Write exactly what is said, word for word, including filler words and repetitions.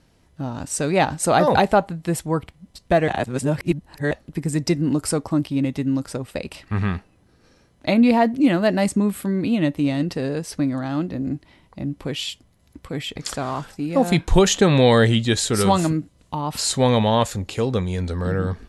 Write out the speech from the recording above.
Uh, so yeah, so oh. I, I thought that this worked better as it was because it didn't look so clunky and it didn't look so fake. Mm-hmm. And you had, you know, that nice move from Ian at the end to swing around and, and push push Ixta off the. Uh, well, if he pushed him more, he just sort swung of swung him off, swung him off, and killed him. Ian's a murderer. Mm-hmm.